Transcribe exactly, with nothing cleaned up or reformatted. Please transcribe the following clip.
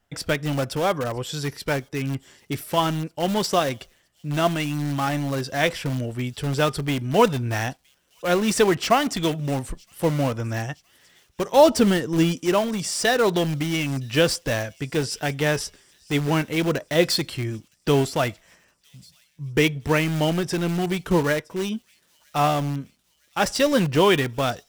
expecting whatsoever. I was just expecting a fun, almost like numbing, mindless action movie. It turns out to be more than that. Or at least they were trying to go more for, for more than that. But ultimately, it only settled on being just that because I guess they weren't able to execute those like big brain moments in the movie correctly. Um, I still enjoyed it, but